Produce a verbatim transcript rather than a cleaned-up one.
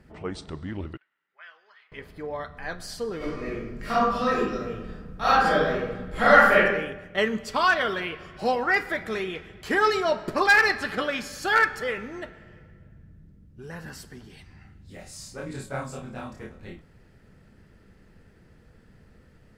place to be living. Well, if you are absolutely, completely, utterly, perfectly, entirely, horrifically, helioplanetically certain, let us begin. Yes, let me just bounce up and down to get the paper.